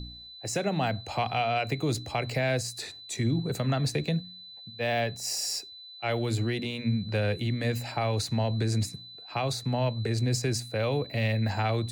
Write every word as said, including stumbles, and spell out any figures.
I said on my, po- uh, I think it was podcast two, if I'm not mistaken, that I was reading the E-Myth, how small business, how small businesses fail and how